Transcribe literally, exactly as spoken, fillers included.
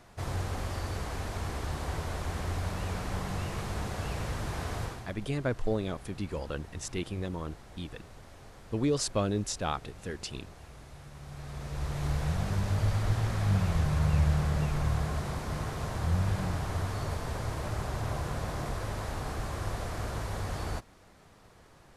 I began by pulling out fifty golden and staking them on even. The wheel spun and stopped at thirteen.